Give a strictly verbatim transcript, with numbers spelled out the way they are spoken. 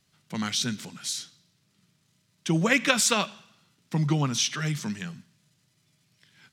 from our sinfulness, to wake us up from going astray from him.